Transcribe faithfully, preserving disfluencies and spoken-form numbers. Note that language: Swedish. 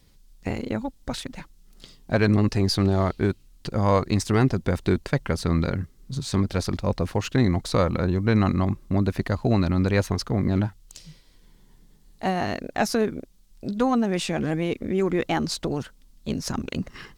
jag hoppas ju det. Är det någonting som ni har, ut, har instrumentet behövt utvecklas under som ett resultat av forskningen också, eller gjorde ni någon modifikationer under resans gång, eller? Eh, alltså då när vi körde, vi, vi gjorde ju en stor insamling